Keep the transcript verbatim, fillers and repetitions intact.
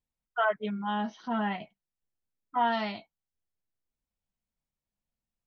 あります。はい。はい。